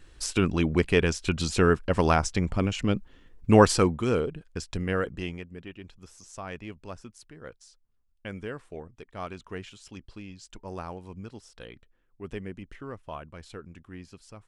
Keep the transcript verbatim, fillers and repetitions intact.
sufficiently wicked as to deserve everlasting punishment, nor so good as to merit being admitted into the society of blessed spirits, and therefore that God is graciously pleased to allow of a middle state, where they may be purified by certain degrees of suffering.